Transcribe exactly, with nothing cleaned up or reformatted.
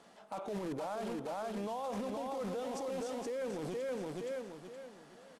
a comunidade, a comunidade nós não concordamos com esses termos, termos, termos.